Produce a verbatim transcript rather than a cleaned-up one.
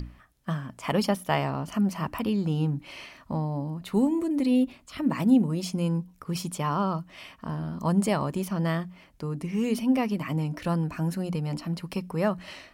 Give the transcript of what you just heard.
아, 잘 오셨어요. 삼사팔일 님. 어, 좋은 분들이 참 많이 모이시는 곳이죠. 어, 언제 어디서나 또 늘 생각이 나는 그런 방송이 되면 참 좋겠고요.